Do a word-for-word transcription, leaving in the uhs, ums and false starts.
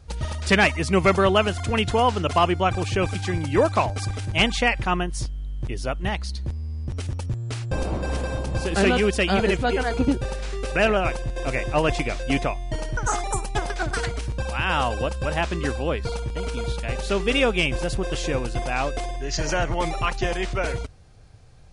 Tonight is November eleventh, twenty twelve, and the Bobby Blackwell Show featuring your calls and chat comments is up next. So, so not, you would say uh, even if... You, blah, blah, blah. Okay, I'll let you go. You talk. Wow, what what happened to your voice? Thank you, Skype. So video games, that's what the show is about. This is that one Ake Ripper.